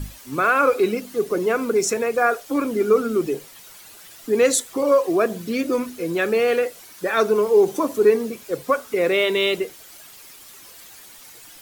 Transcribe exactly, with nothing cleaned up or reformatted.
maaro e liɗɗi ko nyamri Sénégal ɓurndi lollude. UNESCO waddi ɗum e nyameele ɗe aduna o fof rendi e poɗɗe reeneede.